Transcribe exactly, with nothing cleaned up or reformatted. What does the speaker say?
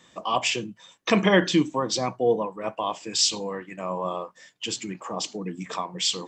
option compared to, for example, a rep office or, you know, uh, just doing cross-border e-commerce or